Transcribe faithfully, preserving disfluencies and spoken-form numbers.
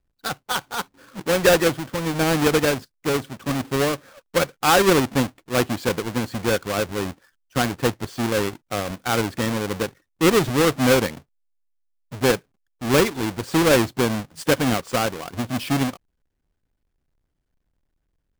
One guy goes for twenty-nine, the other guy goes for twenty-four. But I really think, like you said, that we're going to see Derek Lively trying to take Basile um, out of his game a little bit. It is worth noting that lately Basile has been stepping outside a lot. He's been shooting